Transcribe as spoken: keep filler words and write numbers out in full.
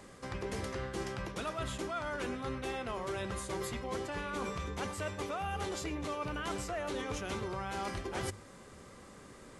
Well, I wish you were in London or in some seaport town. I'd set my foot on the steamboat and I'd sail the ocean round. I'd